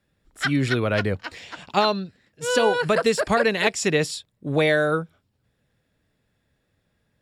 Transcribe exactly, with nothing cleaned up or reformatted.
It's usually what I do. Um, so, but this part in Exodus where